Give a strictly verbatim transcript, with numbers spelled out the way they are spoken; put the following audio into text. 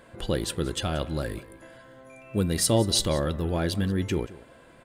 place where the child lay. When they saw the star, the wise men rejoiced.